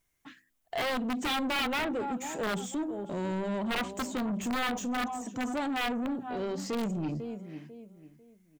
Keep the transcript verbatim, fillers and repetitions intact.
Evet, bir tane daha var da üç olsun. Ee, hafta sonu cuma, cumartesi, pazar her gün e, şey izleyeyim.